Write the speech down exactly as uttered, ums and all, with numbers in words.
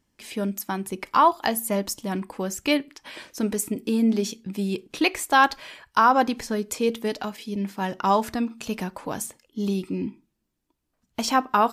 vierundzwanzig auch als Selbstlernkurs gibt, so ein bisschen ähnlich wie Clickstart, aber die Priorität wird auf jeden Fall auf dem Klickerkurs liegen. Ich habe auch